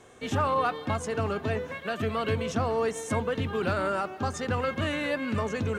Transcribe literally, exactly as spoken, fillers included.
Michaud a passé dans le pré, la jument de Michaud et son petit poulain a passé dans le pré et mangé tout le